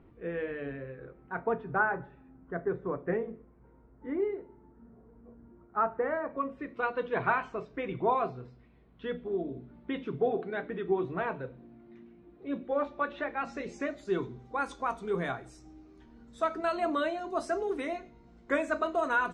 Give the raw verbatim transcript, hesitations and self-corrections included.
é, a quantidade que a pessoa tem, e até quando se trata de raças perigosas, tipo pitbull, que não é perigoso nada, o imposto pode chegar a seiscentos euros, quase quatro mil reais. Só que na Alemanha você não vê cães abandonados.